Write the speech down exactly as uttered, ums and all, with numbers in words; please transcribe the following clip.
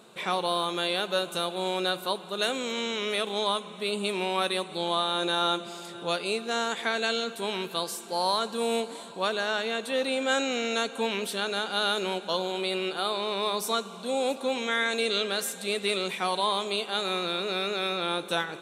الحرام يبتغون فضلا من ربهم ورضوانا وإذا حللتم فاصطادوا ولا يجرمنكم شنآن قوم أن صدوكم عن المسجد الحرام أن تعتدوا